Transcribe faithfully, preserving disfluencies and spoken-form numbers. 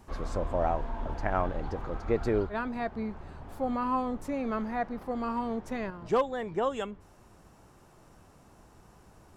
It was so far out of town and difficult to get to. I'm happy for my home team. I'm happy for my hometown. JoLynn Gilliam